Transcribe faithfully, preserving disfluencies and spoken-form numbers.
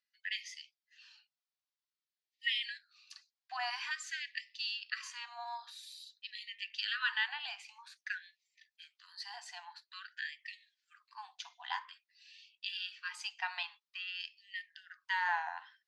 ¿te parece? Bueno, puedes hacer, aquí hacemos, imagínate, aquí a la banana le decimos cambur, entonces hacemos torta de cambur con chocolate. Es básicamente una torta